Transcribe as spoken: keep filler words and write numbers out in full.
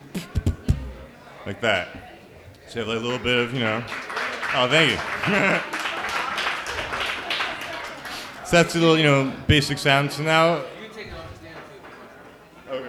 like that. So you have like a little bit of, you know. Oh, thank you. So that's a little, you know, basic sound. So now. You can take it off the stand too. Okay.